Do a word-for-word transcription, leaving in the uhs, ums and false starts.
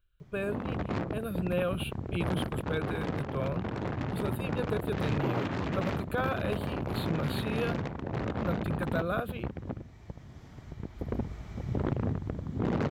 παίρνει ένας νέος είκοσι είκοσι πέντε ετών και θα δει μια τέτοια ταινία. Πραγματικά έχει σημασία να την καταλάβει